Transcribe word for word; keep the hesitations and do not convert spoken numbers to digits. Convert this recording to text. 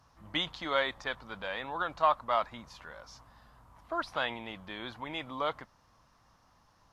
B Q A tip of the day, and we're going to talk about heat stress. First thing you need to do is we need to look at